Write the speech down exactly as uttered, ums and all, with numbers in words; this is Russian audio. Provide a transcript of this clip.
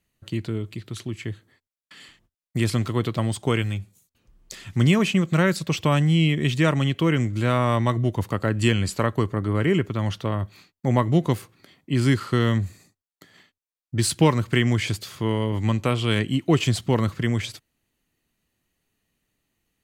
каких-то, каких-то случаях, если он какой-то там ускоренный. Мне очень вот нравится то, что они эйч ди ар-мониторинг для макбуков как отдельной строкой проговорили, потому что у макбуков из их э, бесспорных преимуществ в монтаже и очень спорных преимуществ